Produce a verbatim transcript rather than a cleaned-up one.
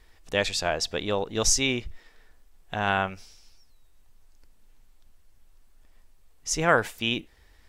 for the exercise, but you'll you'll see um, see how her feet